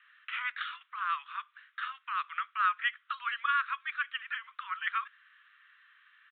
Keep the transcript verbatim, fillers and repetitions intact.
แค่ข้าวเปล่าครับข้าวเปล่ากับน้ำปลาพริกอร่อยมากครับไม่เคยกินที่ไหนมาก่อนเลยครับ